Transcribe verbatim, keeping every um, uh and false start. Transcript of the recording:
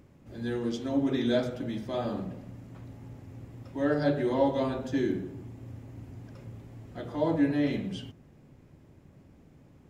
and there was nobody left to be found. Where had you all gone to? I called your names,